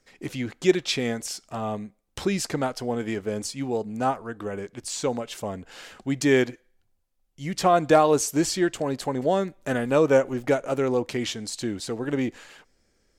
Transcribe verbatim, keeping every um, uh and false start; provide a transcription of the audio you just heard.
If you get a chance, um, please come out to one of the events. You will not regret it. It's so much fun. We did Utah and Dallas this year, twenty twenty-one, and I know that we've got other locations too. So we're going to be